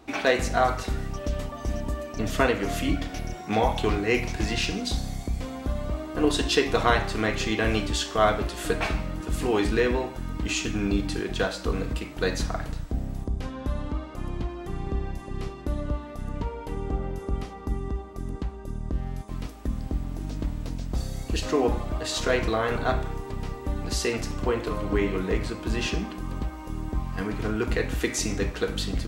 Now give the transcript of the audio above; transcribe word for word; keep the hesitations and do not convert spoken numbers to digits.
Plates out in front of your feet, mark your leg positions, and also check the height to make sure you don't need to scribe it to fit. If the floor is level, you shouldn't need to adjust on the kick plate's height. Just draw a straight line up the center point of where your legs are positioned, and we're going to look at fixing the clips into